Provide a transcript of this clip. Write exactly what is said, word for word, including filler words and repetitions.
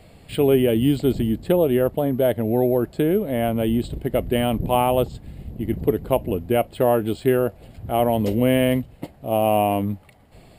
Actually uh, used as a utility airplane back in World War Two, and they used to pick up downed pilots. You could put a couple of depth charges here out on the wing. Um,